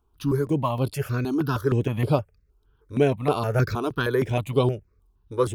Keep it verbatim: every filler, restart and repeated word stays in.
چوہے کو باورچی خانے میں داخل ہوتے دیکھا۔ میں اپنا آدھا کھانا پہلے ہی کھا چکا ہوں۔ بس